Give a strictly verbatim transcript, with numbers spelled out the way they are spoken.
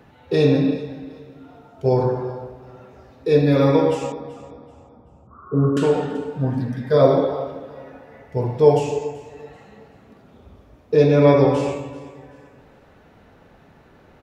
n por n a la dos, ocho multiplicado por dos n a la dos